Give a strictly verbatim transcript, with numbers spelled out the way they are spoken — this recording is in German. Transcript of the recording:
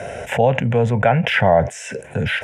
sofort über so Gantt-Charts